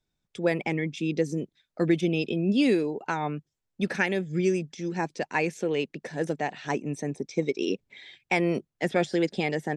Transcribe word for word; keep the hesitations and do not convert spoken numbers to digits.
when energy doesn't originate in you, um, you kind of really do have to isolate because of that heightened sensitivity. And especially with Candace